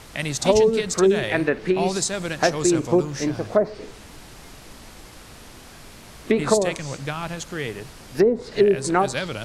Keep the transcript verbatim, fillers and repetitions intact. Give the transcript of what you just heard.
And he's teaching Whole kids today. And the peace all this evidence has shows been evolution. Put into question. Because he's taken what God has created this is as, not as evidence.